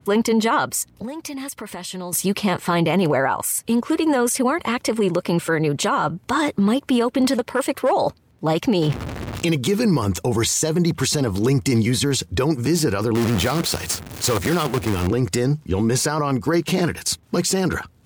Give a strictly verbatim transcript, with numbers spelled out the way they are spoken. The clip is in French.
LinkedIn Jobs. LinkedIn has professionals you can't find anywhere else, including those who aren't actively looking for a new job, but might be open to the perfect role, like me. In a given month, over seventy percent of LinkedIn users don't visit other leading job sites. So if you're not looking on LinkedIn, you'll miss out on great candidates, like Sandra.